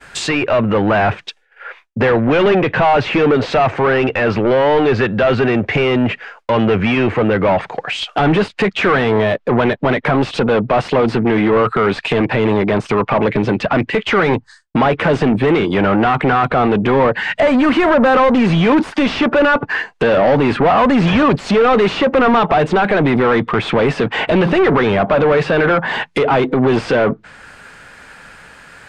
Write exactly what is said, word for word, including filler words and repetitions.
of the left. They're willing to cause human suffering as long as it doesn't impinge on the view from their golf course. I'm just picturing it when it, when it comes to the busloads of New Yorkers campaigning against the Republicans. And t- I'm picturing my cousin Vinny, you know, knock, knock on the door. Hey, you hear about all these utes they're shipping up? The, all these well, all these utes, you know, they're shipping them up. It's not going to be very persuasive. And the thing you're bringing up, by the way, Senator, I it was... Uh,